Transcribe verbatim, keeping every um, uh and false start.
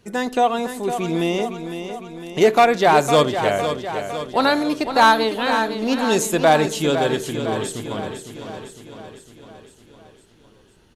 دیدن که آقا این فیلمه یه کار جذابی کرد. اونم اینه که دقیقاً میدونسته برای کیا داره فیلم درست میکنه.